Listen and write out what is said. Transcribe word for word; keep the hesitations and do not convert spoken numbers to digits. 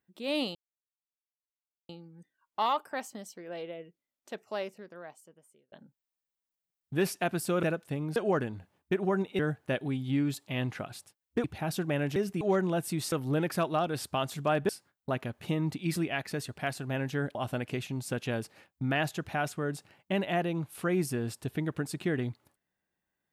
games, all Christmas related, to play through the rest of the season. This episode set up things Bitwarden. Bitwarden is that we use and trust. Bitwarden Password Manager is the Bitwarden lets you save Linux Out Loud is sponsored by Bit, like a pin to easily access your password manager authentication, such as master passwords and adding phrases to fingerprint security.